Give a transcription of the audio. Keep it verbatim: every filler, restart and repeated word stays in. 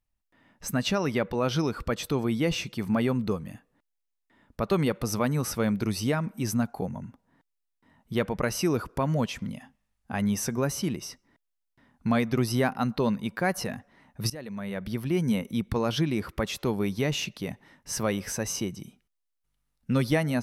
Сначала я положил их в почтовые ящики в моем доме. Потом я позвонил своим друзьям и знакомым. Я попросил их помочь мне. Они согласились. Мои друзья Антон и Катя взяли мои объявления и положили их в почтовые ящики своих соседей. Но я не